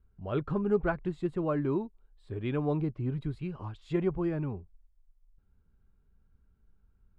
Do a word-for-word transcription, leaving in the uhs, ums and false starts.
మల్ఖంబ్ను practice చేసేవాళ్ళు శరీరం వంగే తీరు చూసి ఆశ్చర్యపోయాను.